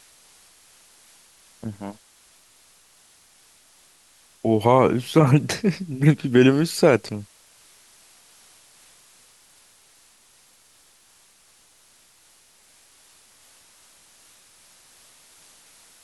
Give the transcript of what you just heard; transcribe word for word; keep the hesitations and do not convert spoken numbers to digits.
Hı hı. Oha, üç saat. Bir bölüm üç saat mi?